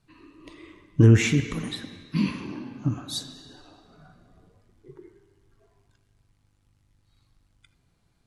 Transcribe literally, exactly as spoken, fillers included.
늘 쉴 뻔해서 고맙습니다.